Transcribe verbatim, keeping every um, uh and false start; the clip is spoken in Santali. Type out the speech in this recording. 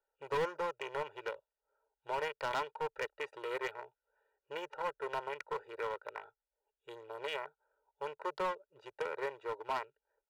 ᱫᱚᱞ ᱫᱚ ᱫᱤᱱᱟᱹᱢ ᱦᱤᱞᱳᱜ ᱢᱚᱬᱮ ᱴᱟᱲᱟᱝ ᱠᱚ ᱯᱨᱮᱠᱴᱤᱥ ᱞᱮ ᱨᱮᱦᱚᱸ ᱱᱤᱛ ᱦᱚᱸ ᱴᱩᱨᱱᱟᱢᱮᱱᱴ ᱠᱚ ᱦᱤᱨᱟᱹᱣ ᱟᱠᱟᱱᱟ। ᱤᱧ ᱢᱚᱱᱮᱭᱟ ᱩᱱᱠᱩ ᱫᱚ ᱡᱤᱛᱟᱹᱜ ᱨᱮᱱ ᱡᱳᱜᱢᱟᱱ